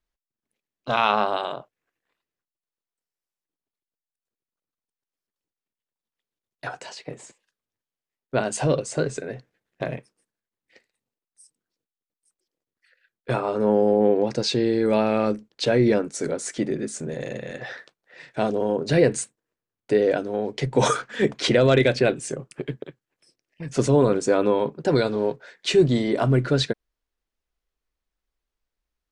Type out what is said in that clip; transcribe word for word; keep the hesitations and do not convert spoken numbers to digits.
ああ。いや、確かにです。まあ、そう、そうですよね。はい。いや、あの、私はジャイアンツが好きでですね、あの、ジャイアンツって、あの、結構嫌われがちなんですよ。そう、そうなんですよ。あの、多分あの、球技あんまり詳しく